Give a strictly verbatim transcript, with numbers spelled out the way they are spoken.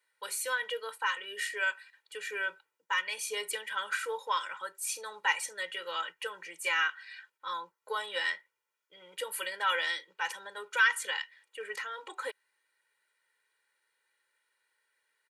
我希望这个法律是就是把那些经常说谎然后欺弄百姓的这个政治家嗯官员嗯政府领导人把他们都抓起来，就是他们不可以